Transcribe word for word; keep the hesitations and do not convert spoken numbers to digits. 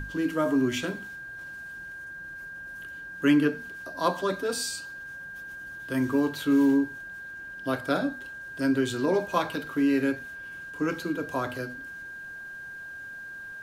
complete revolution. Bring it up like this, then go through like that. Then there's a little pocket created, put it through the pocket,